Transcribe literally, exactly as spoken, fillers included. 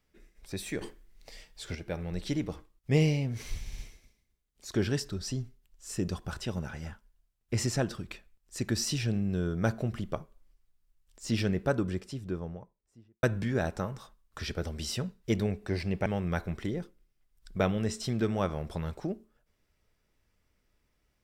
c'est sûr. Est-ce que je vais perdre mon équilibre? Mais ce que je risque aussi, c'est de repartir en arrière. Et c'est ça le truc. C'est que si je ne m'accomplis pas, si je n'ai pas d'objectif devant moi, si je n'ai pas de but à atteindre, que je n'ai pas d'ambition, et donc que je n'ai pas le moment de m'accomplir, bah mon estime de moi va en prendre un coup.